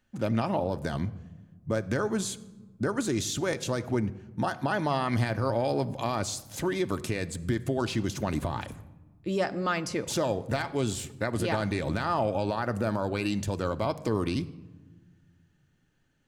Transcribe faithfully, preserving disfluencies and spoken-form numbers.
them, not all of them, but there was there was a switch. Like when my, my mom had her, all of us, three of her kids before she was twenty-five. Yeah, mine too. So that was that was a yeah. done deal. Now a lot of them are waiting until they're about thirty.